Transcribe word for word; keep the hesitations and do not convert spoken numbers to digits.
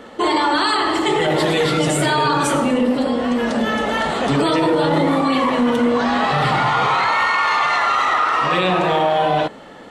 Congratulations. Kasama ako sa beautiful. Gwapo-gwapo mo yan. Ayan,